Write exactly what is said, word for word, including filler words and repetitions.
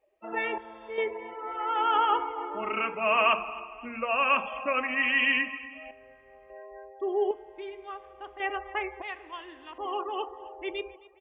Tu fino a stasera stai fermo al lavoro e mi